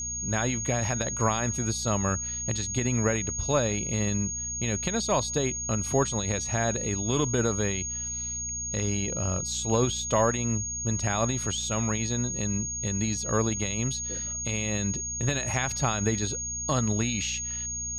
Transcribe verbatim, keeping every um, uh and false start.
Now you've got had that grind through the summer and just getting ready to play. In you know, Kennesaw State unfortunately has had a little bit of a a uh, slow starting mentality for some reason in in these early games, yeah. and and then at halftime they just unleash.